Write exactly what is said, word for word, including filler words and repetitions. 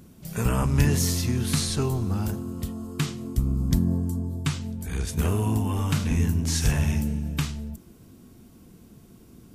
And I miss you so much. There's no one in sight.